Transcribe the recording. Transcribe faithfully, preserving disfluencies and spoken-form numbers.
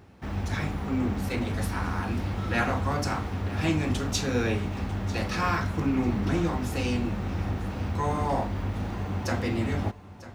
จะให้คุณหนุ่มเซ็นเอกสารแล้วเราก็จะให้เงินชดเชยแต่ถ้าคุณหนุ่มไม่ยอมเซ็นก็จะเป็นในเรื่องของ